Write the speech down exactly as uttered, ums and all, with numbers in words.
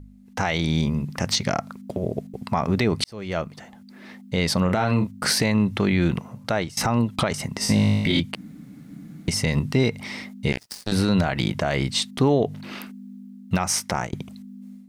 隊員たちがこう、まあ、腕を競い合うみたいな、えー、そのランク戦というのだいさんかい戦ですね。 ピーケー 戦で、えー、鈴成大地と那須隊